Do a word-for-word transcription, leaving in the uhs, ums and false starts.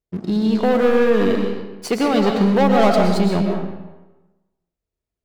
이거를 지금은 이제 돈 버느라 정신이 없고